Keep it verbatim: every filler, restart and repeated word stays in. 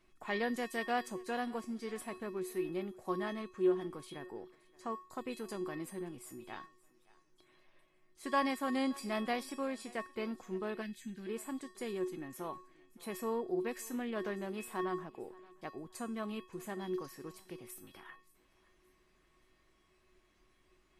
관련 자자가 적절한 것인지를 살펴볼 수 있는 권한을 부여한 것이라고 첫 커비 조정관은 설명했습니다. 수단에서는 지난달 십오일 시작된 군벌 간 충돌이 삼 주째 이어지면서 최소 오백이십팔 명이 사망하고 약 오천 명이 부상한 것으로 집계됐습니다.